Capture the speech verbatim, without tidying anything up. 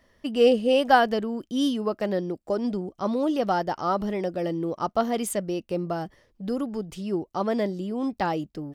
ಅವರಿಗೆ ಹೇಗಾದರೂ ಈ ಯುವಕನನ್ನು ಕೊಂದು ಅಮೂಲ್ಯವಾದ ಆಭರಣಗಳನ್ನು ಅಪಹರಿಸಬೇಕೆಂಬ ದುರ್ಬುದ್ಧಿಯು ಅವನಲ್ಲಿ ಉಂಟಾಯಿತು